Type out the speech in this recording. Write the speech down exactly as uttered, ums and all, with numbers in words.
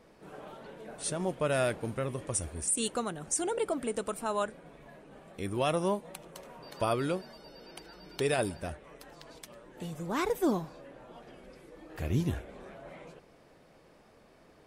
Llamo para comprar dos pasajes. Sí, cómo no. Su nombre completo, por favor. Eduardo Pablo Peralta. ¿Eduardo? Karina.